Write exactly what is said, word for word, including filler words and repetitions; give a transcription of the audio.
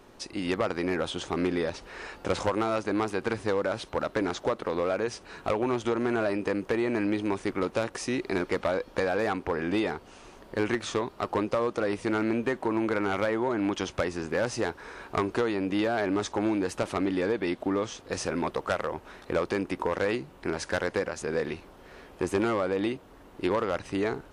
y llevar dinero a sus familias. Tras jornadas de más de trece horas por apenas cuatro dólares, algunos duermen a la intemperie en el mismo ciclotaxi en el que pedalean por el día. El rickshaw ha contado tradicionalmente con un gran arraigo en muchos países de Asia, aunque hoy en día el más común de esta familia de vehículos es el motocarro, el auténtico rey en las carreteras de Delhi. Desde Nueva Delhi, Igor García,